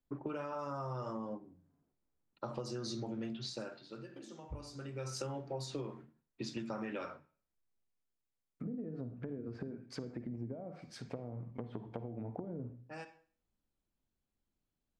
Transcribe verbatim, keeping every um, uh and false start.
procurar a fazer os movimentos certos. Depois de uma próxima ligação eu posso explicar melhor. Beleza, beleza. Você, você vai ter que desligar? Você tá, vai se ocupar com alguma coisa? É,